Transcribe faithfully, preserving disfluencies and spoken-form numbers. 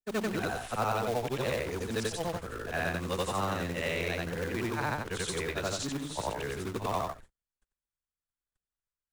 and the fine day and we have to see the students through the park.